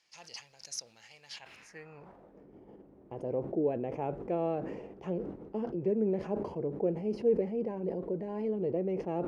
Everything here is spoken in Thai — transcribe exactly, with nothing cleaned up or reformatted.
ภาพเดี๋ยวทางเราจะส่งมาให้นะครับซึ่งอาจจะรบกวนนะครับก็ทางอ้ออีกเรื่องนึงนะครับขอรบกวนให้ช่วยไปให้ดาวใน Agoda ให้เราหน่อยได้ไหมครับ